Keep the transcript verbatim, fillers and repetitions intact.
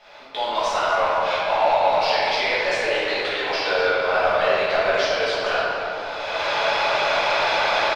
tonna számra a segítséget. Ezt egyébként ugye most már Amerikában is, az ukrán